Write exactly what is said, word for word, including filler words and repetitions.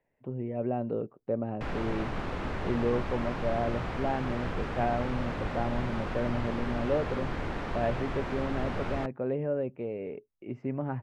Tus días hablando de temas así, y luego cómo serán los planes que cada uno tratamos de meternos el uno al otro. Para decirte que hubo una época en el colegio de que hicimos